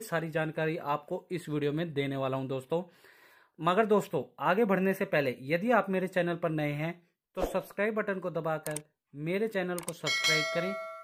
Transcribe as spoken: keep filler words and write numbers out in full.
सारी जानकारी आपको इस वीडियो में देने वाला हूं दोस्तों। मगर दोस्तों आगे बढ़ने से पहले यदि आप मेरे चैनल पर नए हैं तो सब्सक्राइब बटन को दबाकर मेरे चैनल को सब्सक्राइब करें